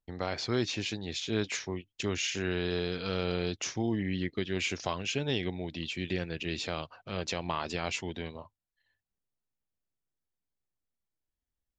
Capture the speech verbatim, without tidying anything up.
明白，所以其实你是出就是呃出于一个就是防身的一个目的去练的这项呃叫马家术，对吗？